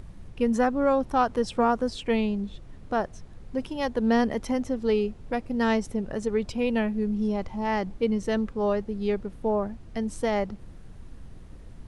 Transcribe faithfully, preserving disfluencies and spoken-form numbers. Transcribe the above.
Genzaburo thought this rather strange, but, looking at the man attentively, recognized him as a retainer whom he had had in his employ the year before, and said,